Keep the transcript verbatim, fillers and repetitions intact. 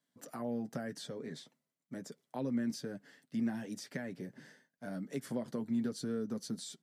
het altijd zo is. Met alle mensen die naar iets kijken. Um, ik verwacht ook niet dat ze, dat ze het